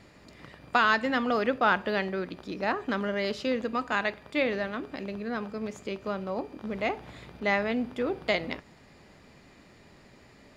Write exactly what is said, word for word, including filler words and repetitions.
അപ്പോൾ ആദ്യം നമ്മൾ ഒരു പാർട്ട് കണ്ടുപിടിക്കുക. നമ്മൾ റേഷ്യോ എഴുതുമ്പോൾ കറക്റ്റ് എഴുതണം, അല്ലെങ്കിൽ നമുക്ക് മിസ്റ്റേക്ക് വന്നു പോകും. ഇവിടെ ലെവൻ ടു ടെൻ.